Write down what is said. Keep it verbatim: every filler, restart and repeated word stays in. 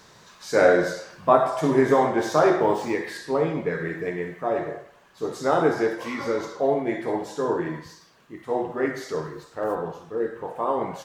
says, but to his own disciples he explained everything in private. So it's not as if Jesus only told stories. He told great stories, parables, very profound